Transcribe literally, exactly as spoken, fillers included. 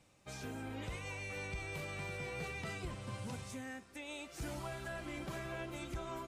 是你，我决定成为了你，为了你勇